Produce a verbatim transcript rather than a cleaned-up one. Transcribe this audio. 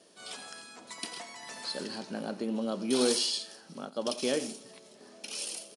sa lahat ng ating mga viewers, mga kabakyard.